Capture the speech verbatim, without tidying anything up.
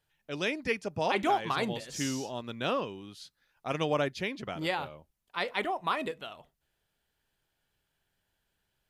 Elaine dates a bald I don't guy mind almost this. Too on the nose. I don't know what I'd change about yeah. it, though. I, I don't mind it, though.